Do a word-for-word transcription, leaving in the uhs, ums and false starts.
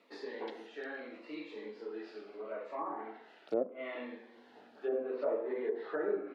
sharing teachings, at least is what I find. Yep. And then this idea gets crazy.